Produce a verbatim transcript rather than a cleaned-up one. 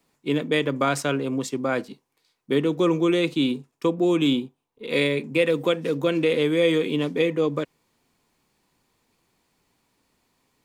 ina ɓeyda basal e musibaji ɓeydogol nguleki to ɓooli e geɗe goɗɗe gonde e weeyo ina ɓeydo